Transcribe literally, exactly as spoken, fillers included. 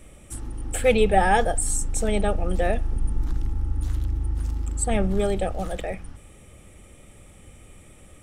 pretty bad. That's something I don't want to do. Something I really don't want to do.